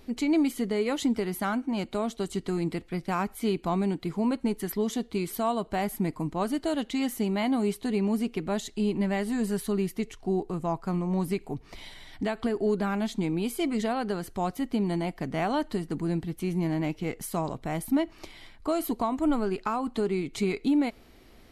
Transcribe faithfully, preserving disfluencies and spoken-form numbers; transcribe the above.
Čini mi se da je još interesantnije to što ćete u interpretaciji pomenutih umetnica slušati solo pesme kompozitora, čija se imena u istoriji muzike baš i ne vezuju za solističku vokalnu muziku. Dakle, u današnjoj emisiji bih žela da vas podsjetim na neka dela, to jest da budem preciznija na neke solo pesme, koje su komponovali autori čije ime